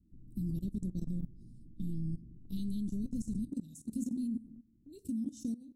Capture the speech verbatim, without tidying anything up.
and whatever the weather, um, and enjoy this event with us. Because, I mean, we can all show up